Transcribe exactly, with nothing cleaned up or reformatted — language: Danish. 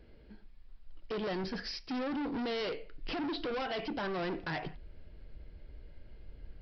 et eller andet, så stirrer du med kæmpe store, rigtig bange øjne. Ej,